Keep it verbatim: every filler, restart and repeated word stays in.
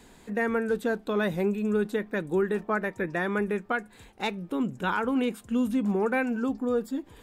Diamond রয়েছে, আর তলায় hanging রয়েছে একটা গোল্ডের পার্ট, একটা ডায়মন্ডের পার্ট, একদম দারুণ এক্সক্লুসিভ মডার্ন লুক রয়েছে।